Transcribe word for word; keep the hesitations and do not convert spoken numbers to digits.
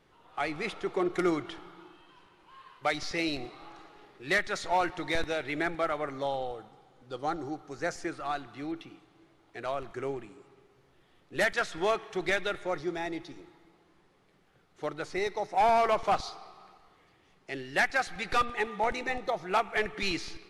I wish to conclude by saying, let us all together remember our Lord, the one who possesses all beauty and all glory. Let us work together for humanity, for the sake of all of us, and let us become embodiment of love and peace